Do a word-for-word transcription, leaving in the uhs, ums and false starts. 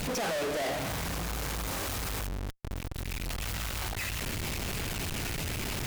Che avete?